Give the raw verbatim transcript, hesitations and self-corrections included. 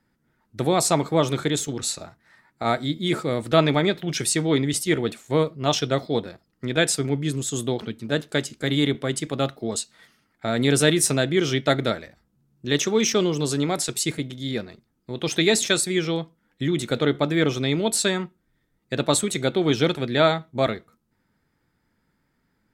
два самых важных ресурса. И их в данный момент лучше всего инвестировать в наши доходы. Не дать своему бизнесу сдохнуть, не дать карьере пойти под откос, не разориться на бирже и так далее. Для чего еще нужно заниматься психогигиеной? Вот то, что я сейчас вижу, люди, которые подвержены эмоциям, это, по сути, готовые жертвы для барыг.